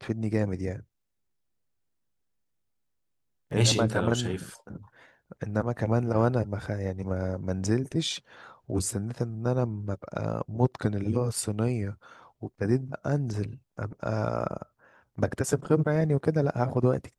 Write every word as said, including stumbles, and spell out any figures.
تفيدني جامد يعني. ماشي، انما انت لو كمان شايف. انما كمان لو انا ما خ- يعني ما ما نزلتش واستنيت ان انا ما ابقى متقن اللغة الصينية، وابتديت بقى انزل ابقى بكتسب خبرة يعني وكده، لا هاخد وقت